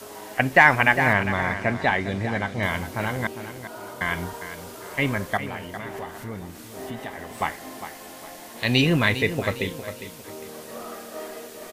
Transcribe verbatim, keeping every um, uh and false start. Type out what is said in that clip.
ฉันจ้างพนักงานมาฉันจ่ายเงินให้พนักงานพนักงานพนักงานให้มันกำไรมากกว่าเงินที่จ่ายลงไปอันนี้คือ mindset ปกติ